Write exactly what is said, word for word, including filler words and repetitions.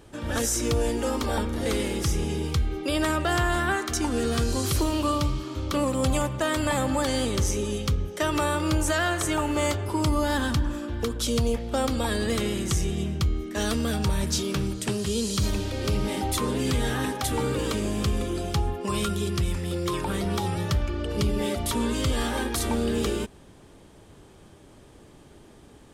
basi wendo mapenzi. Nina bahati welangu fungu, nuru nyota na mwezi. Kama mzazi umekuwa ukinipa malezi. Kama maji mtungini nimetulia tuli, mwengine mimi wanini nimetulia tuli.